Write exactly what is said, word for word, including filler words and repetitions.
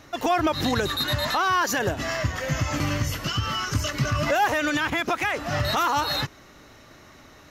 Korma pula. Ah, zala. Eh, não é repa cai. Ah, ah.